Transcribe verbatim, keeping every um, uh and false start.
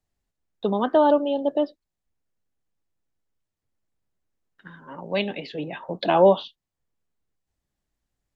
¿Tu mamá te va a dar un millón de pesos? Ah, bueno, eso ya es otra voz.